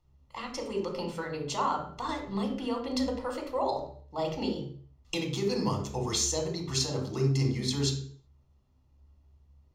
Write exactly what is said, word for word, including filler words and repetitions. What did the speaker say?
actively looking for a new job, but might be open to the perfect role, like me. In a given month, over seventy percent of LinkedIn users